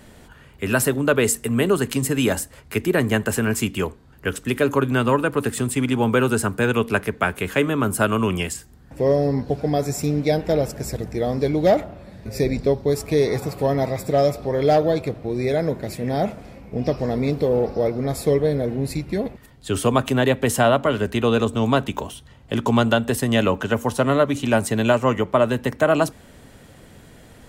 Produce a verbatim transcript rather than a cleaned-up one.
Es la segunda vez en menos de quince días que tiran llantas en el sitio. Lo explica el coordinador de Protección Civil y Bomberos de San Pedro Tlaquepaque, Jaime Manzano Núñez. Fueron un poco más de cien llantas las que se retiraron del lugar. Se evitó pues que estas fueran arrastradas por el agua y que pudieran ocasionar un taponamiento o alguna solve en algún sitio. Se usó maquinaria pesada para el retiro de los neumáticos. El comandante señaló que reforzarán la vigilancia en el arroyo para detectar a las